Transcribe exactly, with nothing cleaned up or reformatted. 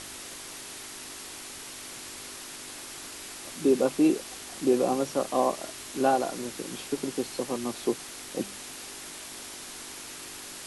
بيبقى فيه بيبقى مثلا اه لا لا مش مش فكرة السفر نفسه.